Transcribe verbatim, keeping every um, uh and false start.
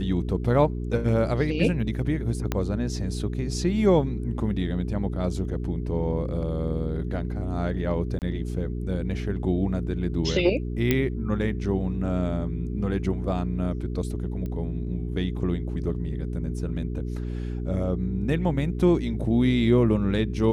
aiuto, però eh, avrei Sì. bisogno di capire questa cosa, nel senso che se io, mh, come dire, mettiamo caso che appunto eh, Gran Canaria o Tenerife, eh, ne scelgo una delle due Sì. e noleggio un, eh, noleggio un van piuttosto che comunque un, un veicolo in cui dormire tendenzialmente. Eh, nel momento in cui io lo noleggio